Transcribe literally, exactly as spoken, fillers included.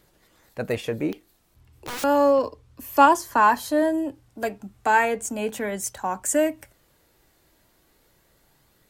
that they should be? Well, fast fashion, like, by its nature is toxic.